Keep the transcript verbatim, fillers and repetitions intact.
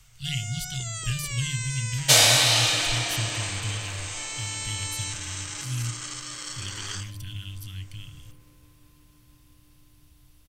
Hey, what's the best way we can do that?